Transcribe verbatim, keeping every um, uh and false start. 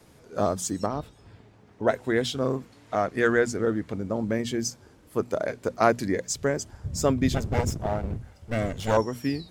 uh, sea bath, recreational uh, areas where we put down benches for the, to add to the express. Some beaches based on uh, geography.